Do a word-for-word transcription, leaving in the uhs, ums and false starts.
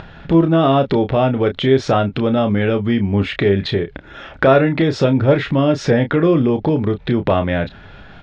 પૂરના આ તોફાન વચ્ચે સાંત્વના મેળવવી મુશ્કેલ છે, કારણ કે સંઘર્ષમાં સેંકડો લોકો મૃત્યુ પામ્યા છે.